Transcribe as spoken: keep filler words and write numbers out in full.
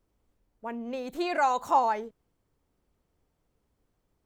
วันนี้ที่รอคอย